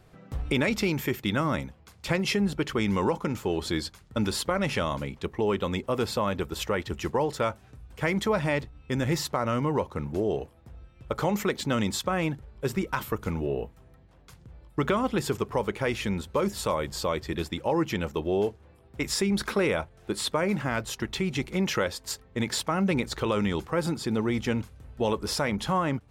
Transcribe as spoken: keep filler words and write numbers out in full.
In eighteen fifty-nine, tensions between Moroccan forces and the Spanish army deployed on the other side of the Strait of Gibraltar came to a head in the Hispano-Moroccan War, a conflict known in Spain as the African War. Regardless of the provocations both sides cited as the origin of the war, it seems clear that Spain had strategic interests in expanding its colonial presence in the region, while at the same time